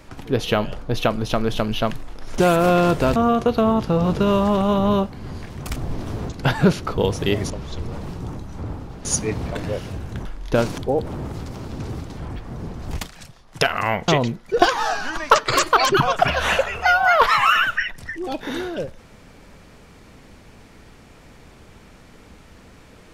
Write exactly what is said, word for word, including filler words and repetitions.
Let's jump. Let's jump. Let's jump. Let's jump. Let's jump. Da da da da da da da. Of course he is. Doug. Oh. Down. Down. What happened there?